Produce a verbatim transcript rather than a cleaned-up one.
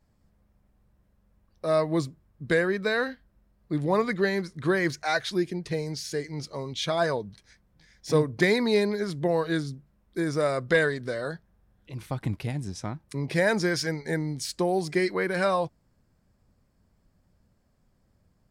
uh, was buried there. I believe one of the graves, graves actually contains Satan's own child. So mm. Damien is born is is uh, buried there. In fucking Kansas, huh? In Kansas, in, in Stoll's Gateway to Hell.